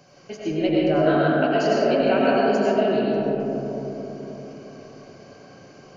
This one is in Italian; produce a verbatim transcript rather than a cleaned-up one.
Christine McDonald adesso è ambientata negli Stati Uniti.